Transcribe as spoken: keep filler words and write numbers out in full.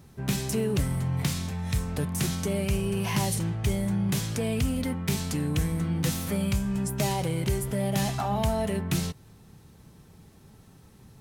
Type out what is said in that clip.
Doing, but today hasn't been the day to be doing the things that it is that I ought to be.